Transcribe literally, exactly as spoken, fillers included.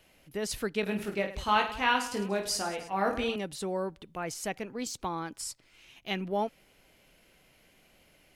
This Forgive and Forget podcast and website are being absorbed by Second Response and won't